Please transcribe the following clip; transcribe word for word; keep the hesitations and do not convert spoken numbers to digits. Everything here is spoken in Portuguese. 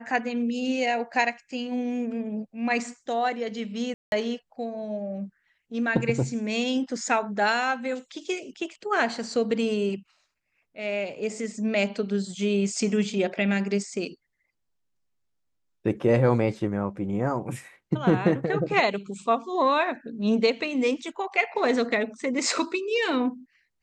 academia, o cara que tem um, uma história de vida aí com emagrecimento saudável. O que, que, que, que tu acha sobre é, esses métodos de cirurgia para emagrecer? Você quer realmente a minha opinião? Claro que eu quero, por favor, independente de qualquer coisa, eu quero que você dê sua opinião.